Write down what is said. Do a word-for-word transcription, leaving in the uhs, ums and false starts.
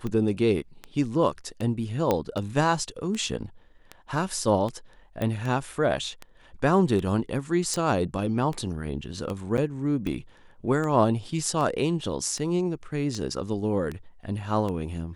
within the gate, he looked, and beheld a vast ocean, half salt and half fresh, bounded on every side by mountain ranges of red ruby, whereon he saw angels singing the praises of the Lord and hallowing him.